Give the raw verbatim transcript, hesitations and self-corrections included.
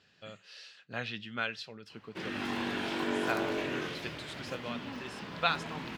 Euh, là, j'ai du mal sur le truc autorité. Ça, en fait, tout ce que ça me racontait, c'est vaste, hein.